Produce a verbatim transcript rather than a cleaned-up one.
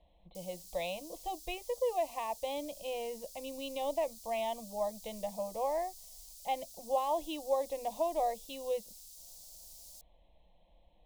to his brain. So basically what happened is, I mean, we know that Bran warged into Hodor, and while he warged into Hodor, he was